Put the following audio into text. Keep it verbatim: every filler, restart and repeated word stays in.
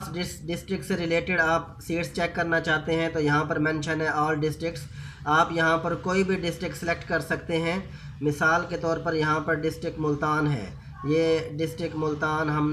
District से related आप seats check करना चाहते हैं तो यहाँ पर मेंशन है ऑल डिस्ट्रिक्ट्स। आप यहाँ पर कोई भी डिस्ट्रिक्ट सेलेक्ट कर सकते हैं। मिसाल के तौर पर यहाँ पर डिस्ट्रिक्ट मुल्तान है, ये डिस्ट्रिक्ट मुल्तान हम